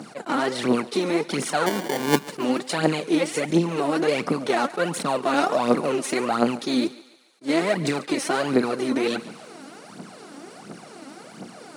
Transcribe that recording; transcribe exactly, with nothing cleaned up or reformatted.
आज मुल्की में किसान प्रमुख मोर्चा ने एसडी महोदय को ज्ञापन सौंपा और उनसे मांग की, यह जो किसान विरोधी बिल